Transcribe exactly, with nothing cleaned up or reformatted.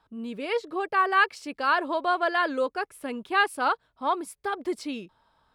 निवेश घोटालाक शिकार होबयवला लोकक सङ्ख्यासँ हम स्तब्ध छी।